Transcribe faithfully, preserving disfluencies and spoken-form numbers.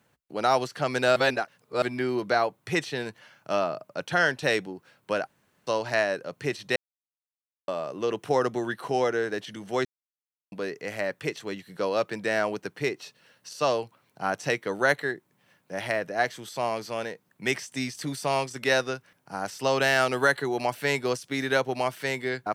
when I was coming up, and I never knew about pitching uh, a turntable, but I also had a pitch deck, a little portable recorder that you do voice, but it had pitch where you could go up and down with the pitch. So I take a record that had the actual songs on it, mix these two songs together. I slow down the record with my finger or speed it up with my finger. I